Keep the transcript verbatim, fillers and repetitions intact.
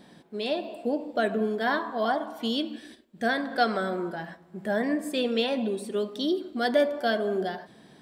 मैं खूब पढ़ूंगा और फिर धन कमाऊंगा। धन से मैं दूसरों की मदद करूंगा।